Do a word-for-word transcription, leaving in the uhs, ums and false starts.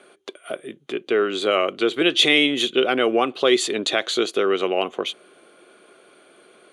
there's uh, there's been a change. I know one place in Texas there was a law enforcement